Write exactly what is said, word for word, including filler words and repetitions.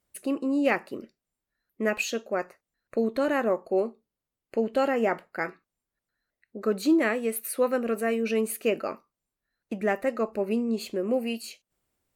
i nijakim. Na przykład półtora roku, półtora jabłka. Godzina jest słowem rodzaju żeńskiego i dlatego powinniśmy mówić